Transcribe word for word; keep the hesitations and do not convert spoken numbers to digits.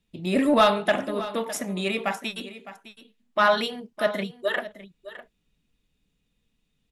Di ruang tertutup sendiri pasti paling ke trigger